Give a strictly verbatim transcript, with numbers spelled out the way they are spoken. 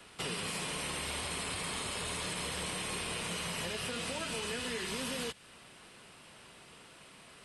And it's important whenever you're using